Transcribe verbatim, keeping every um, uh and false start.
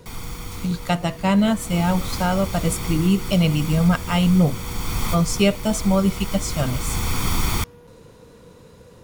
El katakana se ha usado para escribir en el idioma ainu, con ciertas modificaciones.